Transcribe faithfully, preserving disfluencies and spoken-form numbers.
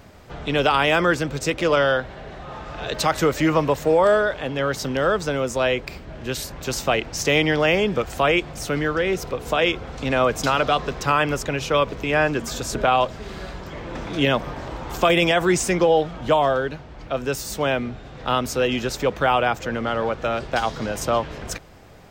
You know, the IMers in particular, I talked to a few of them before, and there were some nerves, and it was like, just just fight. Stay in your lane, but fight. Swim your race, but fight. You know, it's not about the time that's going to show up at the end. It's just about, you know, fighting every single yard of this swim um, so that you just feel proud after, no matter what the, the outcome is. So it's